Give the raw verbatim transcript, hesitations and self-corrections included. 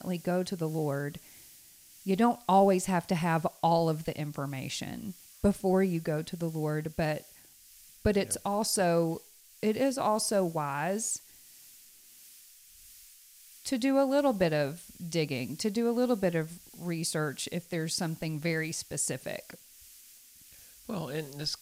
go to the Lord, you don't always have to have all of the information before you go to the Lord, but but it's yeah. also it is also wise to do a little bit of digging, to do a little bit of research if there's something very specific. Well, and this